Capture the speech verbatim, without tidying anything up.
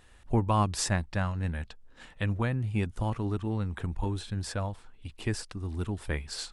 Poor Bob sat down in it, and when he had thought a little and composed himself, he kissed the little face.